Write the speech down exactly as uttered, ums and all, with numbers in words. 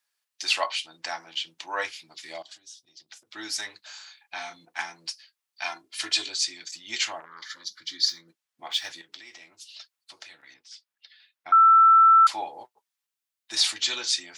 disruption and damage and breaking of the arteries, leading to the bruising, um, and um, fragility of the uterine arteries, producing much heavier bleeding for periods. And four, this fragility of